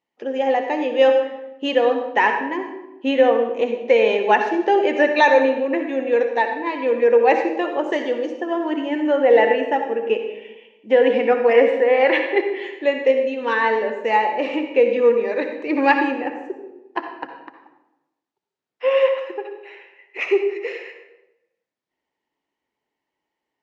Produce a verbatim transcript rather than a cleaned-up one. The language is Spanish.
Otros días en la calle y veo Girón, Tacna, Girón, este, Washington. Entonces, claro, ninguno es Junior Tacna, Junior Washington. O sea, yo me estaba muriendo de la risa porque yo dije, no puede ser, lo entendí mal, o sea, que Junior, ¿te imaginas?